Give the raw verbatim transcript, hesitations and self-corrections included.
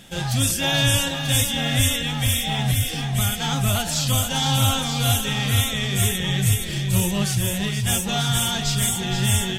تو زندگی من عوض شدم ولی تو حسین بچگی